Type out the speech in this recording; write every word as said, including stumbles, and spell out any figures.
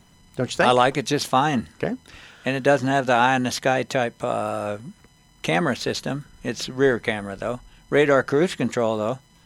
Don't you think? I like it just fine. Okay. And it doesn't have the eye-in-the-sky type uh, camera system. It's rear camera, though. Radar cruise control, though.